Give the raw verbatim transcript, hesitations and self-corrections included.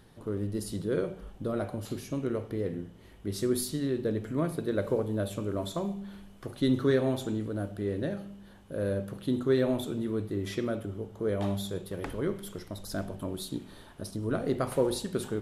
les décideurs dans la construction de leur P L U. Mais c'est aussi d'aller plus loin, c'est-à-dire la coordination de l'ensemble, pour qu'il y ait une cohérence au niveau d'un P N R, euh, pour qu'il y ait une cohérence au niveau des schémas de cohérence territoriaux, parce que je pense que c'est important aussi à ce niveau-là, et parfois aussi parce que